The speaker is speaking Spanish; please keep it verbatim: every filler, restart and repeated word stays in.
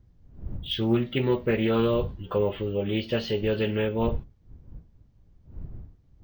Su último periodo como futbolista se dio de nuevo